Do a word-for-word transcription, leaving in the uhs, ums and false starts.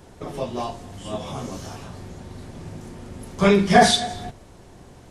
of Allah subhanahu wa ta'ala. Contest